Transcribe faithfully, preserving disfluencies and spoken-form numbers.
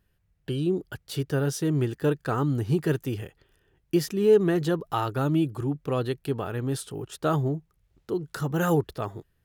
Team अच्छी तरह से मिल कर काम नहीं करती है, इसलिए मैं जब आगामी ग्रुप प्रोजेक्ट के बारे में सोचता हूँ तो घबरा उठता हूँ।